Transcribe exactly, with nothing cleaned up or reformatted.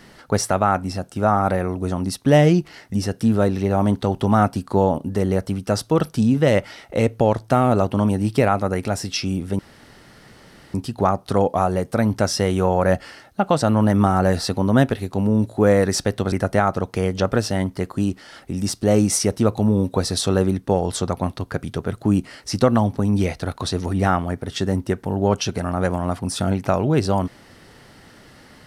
Questa va a disattivare l'Always On Display, disattiva il rilevamento automatico delle attività sportive e porta l'autonomia dichiarata dai classici ventiquattro alle trentasei ore. La cosa non è male secondo me, perché comunque rispetto a teatro che è già presente, qui il display si attiva comunque se sollevi il polso, da quanto ho capito, per cui si torna un po' indietro, ecco, se vogliamo, ai precedenti Apple Watch che non avevano la funzionalità Always On.